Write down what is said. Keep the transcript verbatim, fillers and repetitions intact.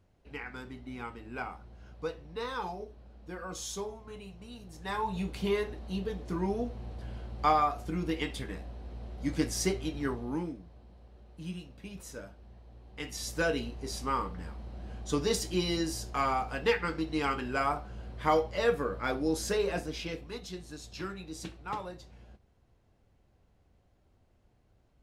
ni'ma min ni'amillah. But now there are so many means. Now you can, even through uh, through the internet, you can sit in your room eating pizza and study Islam now. So this is uh, a ni'ma min ni'amillah. However, I will say, as the Shaykh mentions, this journey to seek knowledge